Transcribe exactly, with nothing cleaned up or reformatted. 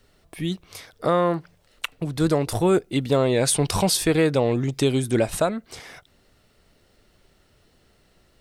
Puis, un ou deux d'entre eux eh bien, sont transférés dans l'utérus de la femme.